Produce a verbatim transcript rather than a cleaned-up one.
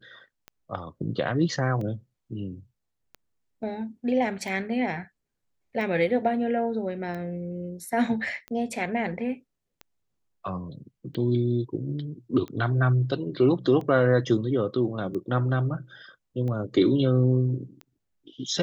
Ờ, cũng chả biết sao nữa. Ừ. Ờ, đi làm chán thế à? Làm ở đấy được bao nhiêu lâu rồi mà sao nghe chán nản thế? Ờ, tôi cũng được 5 năm, tính từ lúc từ lúc ra, ra trường tới giờ tôi cũng làm được 5 năm á, nhưng mà kiểu như